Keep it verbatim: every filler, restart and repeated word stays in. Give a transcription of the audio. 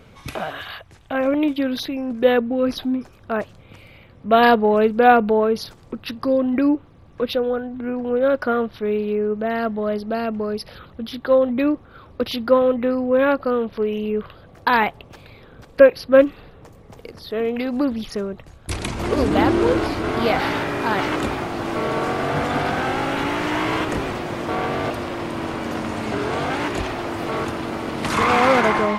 Uh, I don't need you to sing Bad Boys for me. Alright. Bad boys, bad boys. What you gonna do? What you wanna do when I come for you? Bad boys, bad boys. What you gonna do? What you gonna do when I come for you? Alright. Thanks, man. It's very new movie soon. Ooh, Bad Boys? Yeah. Alright. Oh, where'd I go?